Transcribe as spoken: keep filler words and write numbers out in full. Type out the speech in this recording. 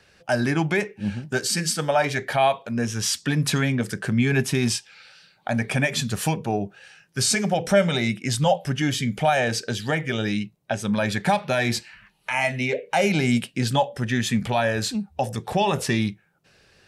a little bit, mm-hmm. that since the Malaysia Cup and there's a splintering of the communities and the connection to football, the Singapore Premier League is not producing players as regularly as the Malaysia Cup days, and the A-League is not producing players mm. of the quality